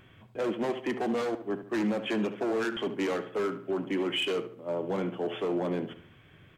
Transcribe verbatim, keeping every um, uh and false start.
As most people know, we're pretty much into Ford. This would be our third Ford dealership, uh, one in Tulsa, one in